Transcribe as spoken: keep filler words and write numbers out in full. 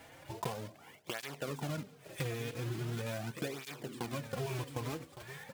يعني انت مثلا هتلاقي ان انت اتفرجت اول ما اتفرجت